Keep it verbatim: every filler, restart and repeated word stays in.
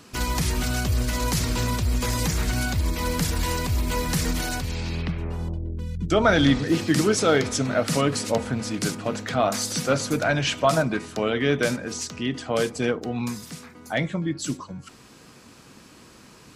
So, meine Lieben, ich begrüße euch zum Erfolgsoffensive Podcast. Das wird eine spannende Folge, denn es geht heute um eigentlich um die Zukunft.